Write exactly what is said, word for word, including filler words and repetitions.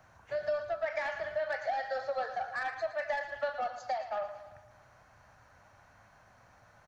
तो दो सौ पचास रुपए बचा, दो सौ बोलता आठ सौ पचास रुपए बचता अकाउंट।